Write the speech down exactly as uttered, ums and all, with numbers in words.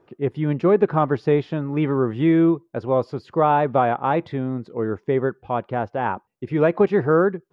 If you enjoyed the conversation, leave a review as well as subscribe via iTunes or your favorite podcast app. If you like what you heard,